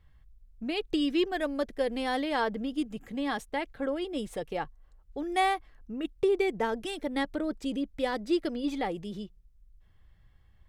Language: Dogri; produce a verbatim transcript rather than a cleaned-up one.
में टीवी मरम्मत करने आह्‌ले आदमी गी दिक्खने आस्तै खड़ोई नेईं सकेआ। उ'न्नै मिट्टी दे दागें कन्नै भरोची दी प्याजी कमीज लाई दी ही।